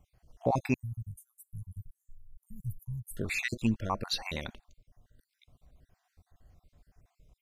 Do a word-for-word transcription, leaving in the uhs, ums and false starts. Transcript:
walking or shaking Papa's hand.